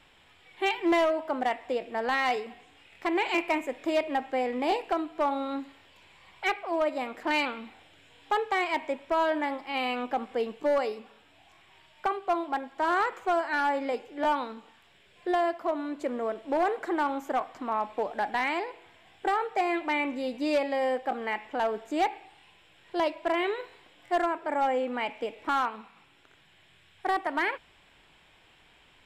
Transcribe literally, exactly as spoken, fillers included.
hệ nâu cầm rạch tiệp là lại khả năng ác càng sự thiệt là về nế công pong áp ua dạng khăn bắn tay ạc tì bol nâng àng cầm bình bùi công pong bắn tót phơ ai lịch lòng lơ khung chùm nuôn bốn khăn nông sọc mò bộ đỏ đáy prom tang bàn dì dì lơ cầm nạt phlau chiết lệch pram rọt rồi mẹ tiệt phong ra tà bát